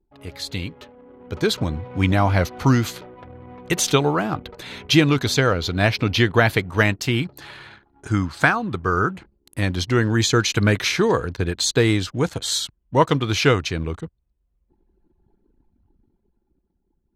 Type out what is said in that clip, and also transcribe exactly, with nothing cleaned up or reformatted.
extinct. But this one, we now have proof it's still around. Gianluca Serra is a National Geographic grantee who found the bird and is doing research to make sure that it stays with us. Welcome to the show, Gianluca.